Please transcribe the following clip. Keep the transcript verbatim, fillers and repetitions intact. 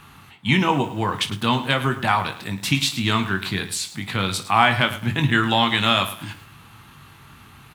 You know what works, but don't ever doubt it, and teach the younger kids, because I have been here long enough